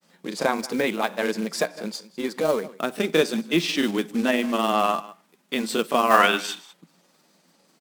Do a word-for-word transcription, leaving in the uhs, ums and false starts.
which sounds to me like there is an acceptance he is going. I think there's an issue with Neymar insofar as